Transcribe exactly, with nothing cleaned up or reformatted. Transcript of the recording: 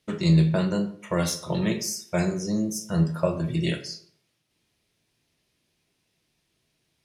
For the Independent, press comics, fanzines, and cult videos.